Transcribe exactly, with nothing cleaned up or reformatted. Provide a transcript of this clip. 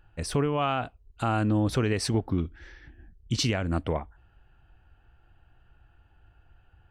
それは、あの、それですごく一理あるなとは